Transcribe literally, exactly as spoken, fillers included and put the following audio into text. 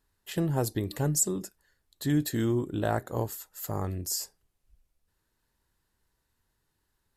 The production has been cancelled due to lack of funds.